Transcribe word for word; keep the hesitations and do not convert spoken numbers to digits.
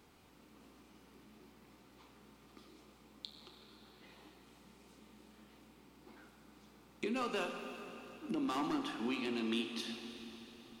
You know that the moment we're going to meet